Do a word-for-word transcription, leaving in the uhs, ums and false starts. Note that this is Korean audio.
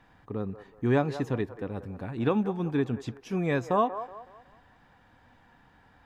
그런 요양시설이라든가 이런 부분들에 좀 집중해서